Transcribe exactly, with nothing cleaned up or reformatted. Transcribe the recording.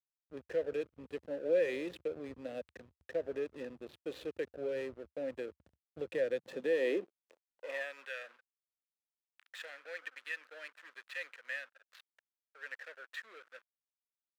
we've covered it in different ways, but we've not covered it in the specific way we're going to look at it today. And um, so I'm going to begin going through the Ten Commandments. We're going to cover two of them